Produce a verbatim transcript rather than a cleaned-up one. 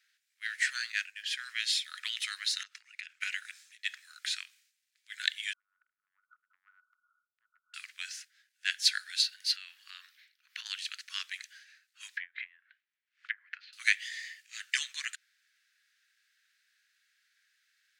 We were trying out a new service, or an old service, and I thought I got better, and it didn't work, so we're not using it with that service, and so, um, apologies about the popping. Hope you can bear with us. Okay, uh, don't go to...